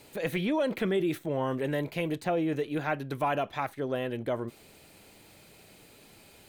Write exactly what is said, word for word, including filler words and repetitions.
if a U N committee formed and then came to tell you that you had to divide up half your land in government,